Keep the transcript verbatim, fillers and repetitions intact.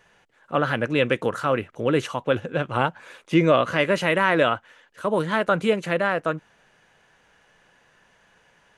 เอารหัสนักเรียนไปกดเข้าดิผมก็เลยช็อกไปเลยแบบฮะจริงเหรอใครก็ใช้ได้เลยเหรอเขาบอกใช่ตอนเที่ยงใช้ได้ตอน